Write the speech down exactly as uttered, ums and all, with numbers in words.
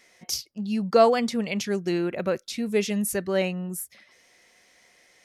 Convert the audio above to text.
You go into an interlude about two Vision siblings